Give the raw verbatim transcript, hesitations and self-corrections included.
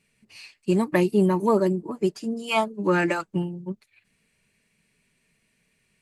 Thì lúc đấy thì nó vừa gần gũi với thiên nhiên, vừa được